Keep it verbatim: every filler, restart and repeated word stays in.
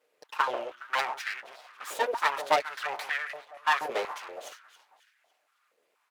become mountains, sometimes taken from clouds as mountains.